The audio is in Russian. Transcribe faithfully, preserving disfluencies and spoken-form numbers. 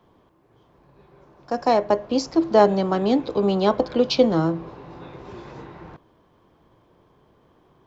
какая подписка в данный момент у меня подключена